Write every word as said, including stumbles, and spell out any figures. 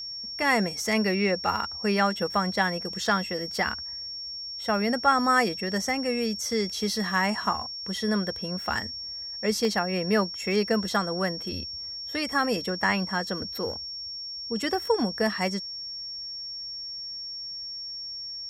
大概每三个月吧，会要求放这样的一个不上学的假。小圆的爸妈也觉得三个月一次其实还好，不是那么的频繁，而且小圆也没有学业跟不上的问题，所以他们也就答应他这么做。我觉得父母跟孩子